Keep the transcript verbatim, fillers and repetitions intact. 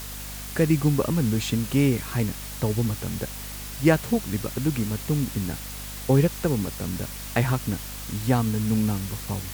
ꯀꯔꯤꯒꯨꯝꯕ ꯑꯃ ꯂꯣꯏꯁꯤꯟꯒꯦ ꯍꯥꯏꯅ ꯇꯧꯕ ꯃꯇꯝꯗ ꯌꯥꯊꯣꯛꯂꯤꯕ ꯑꯗꯨꯒꯤ ꯃꯇꯨꯡ ꯏꯟꯅ ꯑꯣꯏꯔꯛꯇꯕ ꯃꯇꯝꯗ ꯑꯩꯍꯥꯛꯅ ꯌꯥꯝꯅ ꯅꯨꯡꯅꯥꯡꯕ ꯐꯥꯎꯏ ꯫